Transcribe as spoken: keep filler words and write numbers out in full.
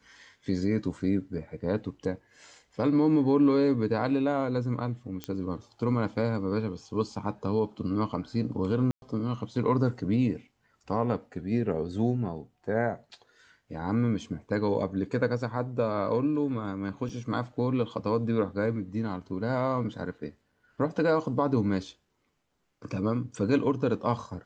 في زيت وفي حكايات وبتاع. فالمهم بقول له ايه بتاع، قال لي لا لازم ألف ومش لازم ألف. قلت له ما انا فاهم يا باشا، بس بص حتى هو ب تمنمية وخمسين، وغير ان تمنمية وخمسين اوردر كبير، طلب كبير، عزومة وبتاع. يا عم مش محتاجه، وقبل كده كذا حد اقول له ما, ما يخشش معاه في كل الخطوات دي، ويروح جاي مدينا على طول اه مش عارف ايه. رحت جاي واخد بعضي وماشي. تمام. فجه الاوردر اتاخر،